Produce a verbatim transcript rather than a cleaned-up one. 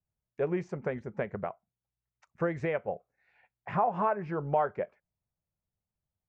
at least some things to think about. For example, how hot is your market?